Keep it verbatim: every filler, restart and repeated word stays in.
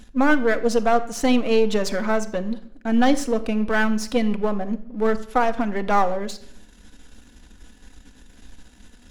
Margaret was about the same age as her husband, a nice-looking, brown-skinned woman, worth five hundred dollars.